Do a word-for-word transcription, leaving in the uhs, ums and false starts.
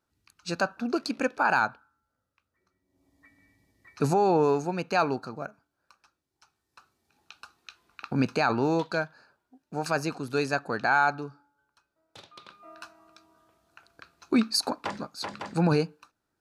Já tá tudo aqui preparado. Eu vou, eu vou meter a louca agora. Vou meter a louca. Vou fazer com os dois acordados. Ui, esconde. Nossa, vou morrer.